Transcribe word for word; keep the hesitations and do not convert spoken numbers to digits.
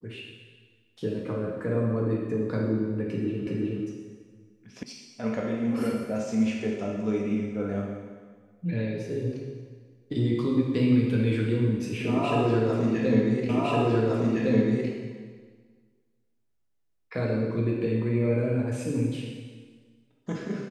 Poxa, que naquela época era moda de ter um cabelinho daquele jeito, daquele jeito. Era um cabelinho pra, pra cima espetado, loirinho, que eu lembro. É, isso aí. E Clube Penguin também joguei muito. Você chegou, chegou a Nossa, eu jogar também Clube já Penguin? joguei. Nossa, eu também já joguei. Cara, no Clube Penguin eu era assinante.